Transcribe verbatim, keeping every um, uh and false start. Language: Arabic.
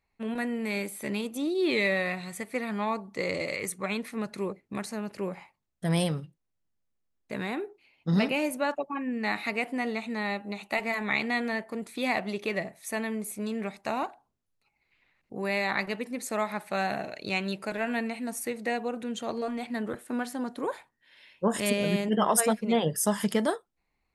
عموما السنة دي آه، هسافر، هنقعد آه، أسبوعين في مطروح، مرسى مطروح. تمام. تمام. مهم. بجهز بقى طبعا حاجاتنا اللي احنا بنحتاجها معانا. أنا كنت فيها قبل كده في سنة من السنين، روحتها وعجبتني بصراحة. ف يعني قررنا ان احنا الصيف ده برضو ان شاء الله ان احنا نروح في مرسى مطروح. روحتي قبل اه كده اصلا نصيف هناك. هناك صح كده؟